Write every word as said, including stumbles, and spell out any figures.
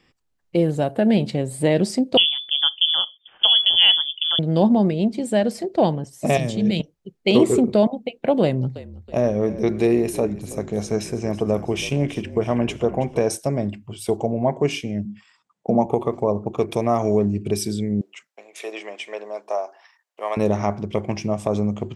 Exatamente, é zero sintomas. Normalmente, zero sintomas. Se sentir É, bem. Se tem eu, eu- sintoma, tem problema. é, eu, eu dei essa, essa, essa- esse exemplo da coxinha, que, tipo, realmente é o que acontece também. Tipo, se eu como uma coxinha com uma Coca-Cola, porque eu tô na rua ali, preciso, me, tipo, infelizmente, me alimentar de uma maneira rápida para continuar fazendo o que eu